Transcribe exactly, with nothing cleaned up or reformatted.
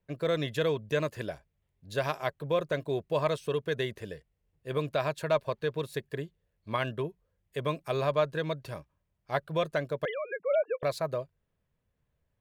ତାଙ୍କର ନିଜର ଉଦ୍ୟାନ ଥିଲା, ଯାହା ଆକବର ତାଙ୍କୁ ଉପହାର ସ୍ୱରୂପେ ଦେଇଥିଲେ, ଏବଂ ତାହା ଛଡା ଫତେପୁର ସିକ୍ରି, ମାଣ୍ଡୁ ଏବଂ ଆହ୍ଲାବାଦରେ ମଧ୍ୟ ଆକବର ତାଙ୍କ ପାଇଁ ଅନେକ ରାଜପ୍ରାସାଦ